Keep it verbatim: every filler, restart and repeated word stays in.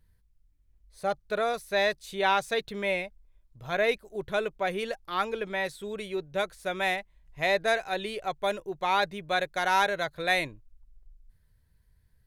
सत्रह सए छिआसठिमे, भड़कि उठल पहिल आङ्ग्ल मैसूर युद्धक समय हैदर अली अपन उपाधि बरकरार रखलनि।